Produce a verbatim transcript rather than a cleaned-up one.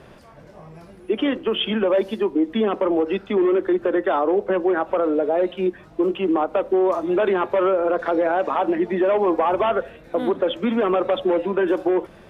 देखिए, जो शील लवाई की जो बेटी यहाँ पर मौजूद थी, उन्होंने कई तरह के आरोप है वो यहाँ पर लगाए कि उनकी माता को अंदर यहाँ पर रखा गया है, बाहर नहीं दी जा रहा। वो बार बार, अब वो तस्वीर भी हमारे पास मौजूद है, जब वो